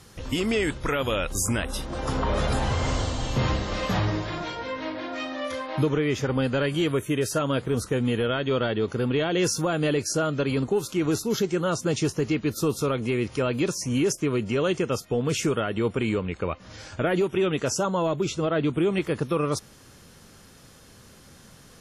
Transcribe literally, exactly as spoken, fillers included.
имеют право знать. Добрый вечер, мои дорогие. В эфире самое крымское в мире радио, радио Крым Реалии. С вами Александр Янковский. Вы слушаете нас на частоте пятьсот сорок девять килогерц, если вы делаете это с помощью радиоприемника. Радиоприемника, самого обычного радиоприемника, который располагается